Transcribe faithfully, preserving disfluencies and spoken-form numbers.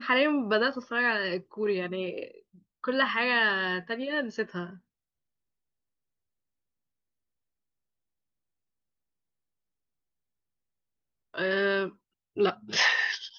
حاليا بدأت اتفرج على الكوري يعني. كل حاجة تانية نسيتها. أه... لا.